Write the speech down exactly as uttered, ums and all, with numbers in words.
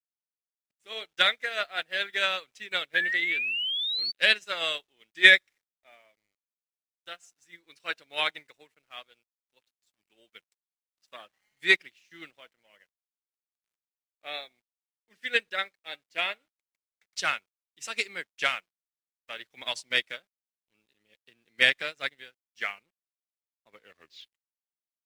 So, danke an Helga und Tina und Henry und, und Elsa und Dirk, ähm, dass sie uns heute Morgen geholfen haben, Gott zu loben. Es war wirklich schön heute Morgen. Ähm, und vielen Dank an Jan. Jan. Ich sage immer Jan, weil ich komme aus Amerika. Und in Amerika sagen wir Jan, aber er heißt